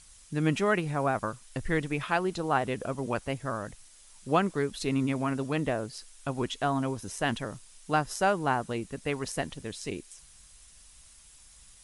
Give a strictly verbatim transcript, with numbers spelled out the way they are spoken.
The majority, however, appeared to be highly delighted over what they heard. One group, standing near one of the windows, of which Eleanor was the center, laughed so loudly that they were sent to their seats.